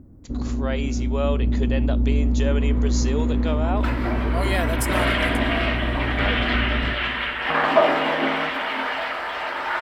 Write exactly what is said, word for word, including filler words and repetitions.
crazy world, it could end up being Germany and Brazil that go out. Oh yeah, that's not